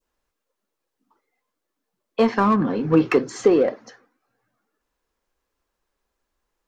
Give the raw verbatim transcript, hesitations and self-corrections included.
If only we could see it.